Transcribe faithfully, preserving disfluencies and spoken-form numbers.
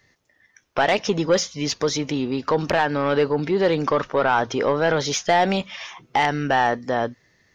Parecchi di questi dispositivi comprendono dei computer incorporati, ovvero sistemi embedded.